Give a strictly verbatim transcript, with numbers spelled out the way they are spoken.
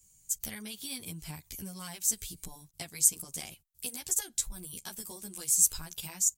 that are making an impact in the lives of people every single day. In episode twenty of the Golden Voices podcast,